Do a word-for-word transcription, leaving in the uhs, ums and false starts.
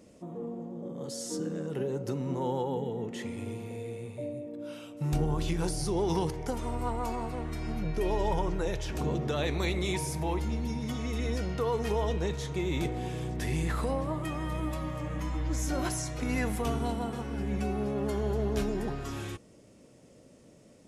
Серед ночі моя золота донечко, дай мені свої долонечки, тихо заспіваю.